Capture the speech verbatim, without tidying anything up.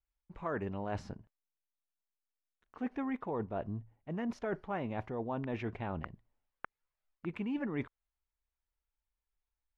part in a lesson. Click the record button and then start playing after a one measure count in. You can even record